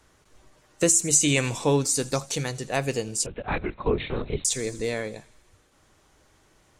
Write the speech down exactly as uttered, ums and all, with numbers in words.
This museum holds the documented evidence of the agricultural history of the area.